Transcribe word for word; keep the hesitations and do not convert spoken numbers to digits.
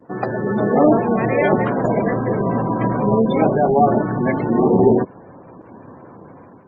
That water next to you.